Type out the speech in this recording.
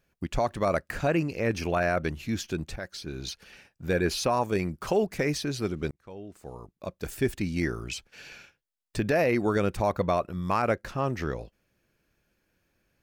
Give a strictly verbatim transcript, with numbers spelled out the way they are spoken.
We talked about a cutting-edge lab in Houston, Texas, that is solving cold cases that have been cold for up to fifty years. Today, we're going to talk about mitochondrial